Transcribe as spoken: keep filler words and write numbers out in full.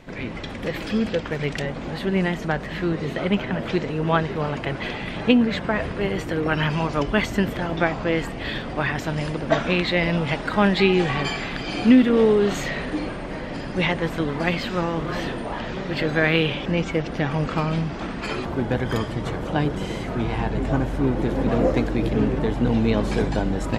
The food looked really good. What's really nice about the food is that any kind of food that you want, if you want like an English breakfast, or you want to have more of a Western style breakfast, or have something a little bit more Asian. We had congee, we had noodles, we had those little rice rolls, which are very native to Hong Kong. We better go catch our flight. We had a ton of food because we don't think we can, there's no meal served on this thing.